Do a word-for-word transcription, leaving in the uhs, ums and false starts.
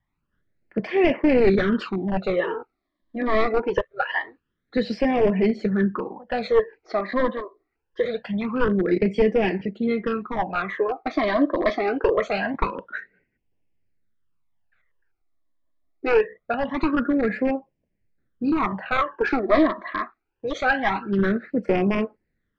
不太会养宠物这样，因为我比较懒。就是虽然我很喜欢狗，但是小时候就就是肯定会有某一个阶段，就天天跟跟我妈说，我想养狗，我想养狗，我想养狗。对，然后他就会跟我说，你养它不是我养它，你想养你能负责吗？